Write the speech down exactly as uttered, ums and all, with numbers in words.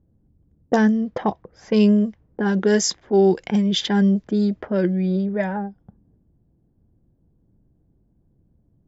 Tan Tock Seng Douglas Foo and Shanti Pereira